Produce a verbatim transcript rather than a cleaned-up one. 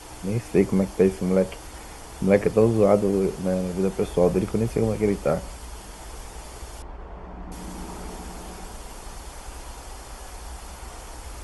Nem sei como é que tá esse moleque. O moleque é tão zoado na vida pessoal dele que eu nem sei como é que ele tá.